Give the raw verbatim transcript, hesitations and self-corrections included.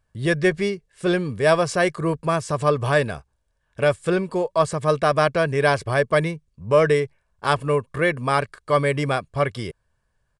यद्यपि, फिल्म व्यावसायिक रूपमा सफल भएन र फिल्मको असफलताबाट निराश भए पनि बर्डे आफ्नो ट्रेडमार्क कमेडीमा फर्किए।